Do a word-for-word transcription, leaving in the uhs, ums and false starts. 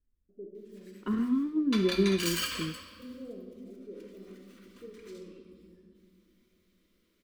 啊，原来如此。